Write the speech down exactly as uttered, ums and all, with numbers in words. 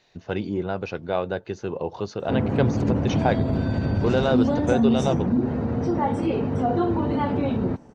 فريقي اللي انا بشجعه ده كسب او خسر، انا كده كده ما استفدتش حاجه. كل اللي انا بستفاده اللي انا ب... 두 가지 저동고등학교입니다.